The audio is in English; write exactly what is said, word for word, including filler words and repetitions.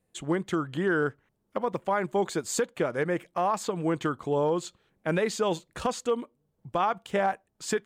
winter gear. How about the fine folks at Sitka? They make awesome winter clothes, and they sell custom Bobcat Sitka